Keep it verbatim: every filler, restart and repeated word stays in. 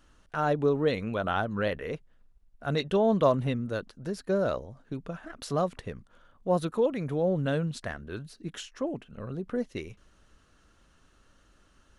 I will ring when I am ready." And it dawned on him that this girl, who perhaps loved him, was, according to all known standards, extraordinarily pretty.